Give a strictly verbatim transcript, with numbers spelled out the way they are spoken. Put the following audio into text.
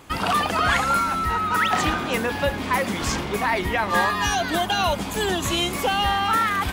今年的分开旅行不太一样哦。我有拖到自行车。哇，